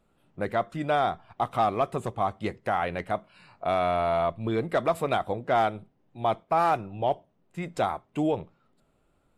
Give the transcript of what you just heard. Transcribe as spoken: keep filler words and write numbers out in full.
นะครับที่หน้าอาคารรัฐสภาเกียรติกายนะครับเอ่อเหมือนกับลักษณะของการมาต้านม็อบที่จาบจ้วง